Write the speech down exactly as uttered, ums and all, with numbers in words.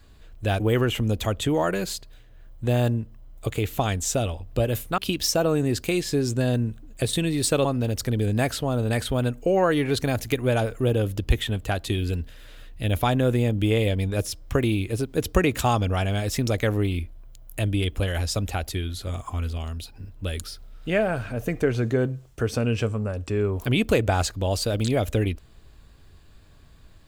that waivers from the tattoo artist, then okay, fine, settle. But if not, keep settling these cases, then as soon as you settle one, then it's going to be the next one and the next one, and or you're just going to have to get rid of, rid of depiction of tattoos. And and if I know the N B A, I mean, that's pretty, it's, it's pretty common, right? I mean, it seems like every N B A player has some tattoos uh, on his arms and legs. Yeah, I think there's a good percentage of them that do. I mean, you play basketball, so I mean, you have thirty.